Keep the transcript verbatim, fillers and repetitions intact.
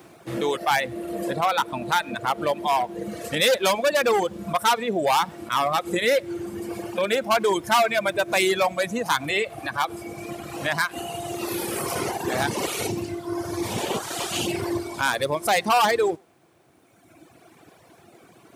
ดูดไปในท่อหลักของท่านนะครับลมออกทีนี้ลมก็จะดูดมาเข้าที่หัวเอาครับทีนี้ตรงนี้พอดูดเข้าเนี่ยมันจะตีลงไปที่ถังนี้นะครับเนี่ยฮะเนี่ยฮะอ่าเดี๋ยวผมใส่ท่อให้ดู